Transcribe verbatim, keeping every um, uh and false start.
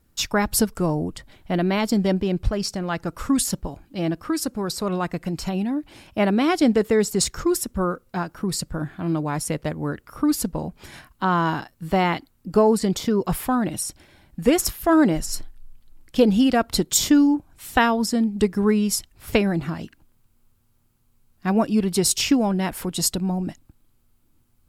scraps of gold, and imagine them being placed in like a crucible. And a crucible is sort of like a container. And imagine that there's this crucible, uh, crucible, I don't know why I said that word, crucible, uh, that goes into a furnace. This furnace can heat up to two thousand degrees Fahrenheit. I want you to just chew on that for just a moment.